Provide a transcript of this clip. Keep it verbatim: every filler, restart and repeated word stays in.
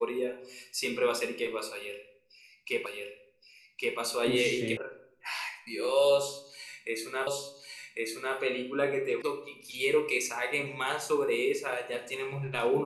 euforia siempre va a ser ¿qué pasó ayer? ¿Qué pasó ayer? ¿Qué pasó ayer? Sí. ¿Y qué... Ay, Dios, es una, es una película que te que quiero que saquen más sobre esa. Ya tenemos la uno,